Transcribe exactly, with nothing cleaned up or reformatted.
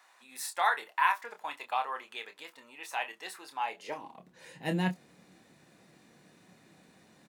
You started after the point that God already gave a gift, and you decided this was my job. And that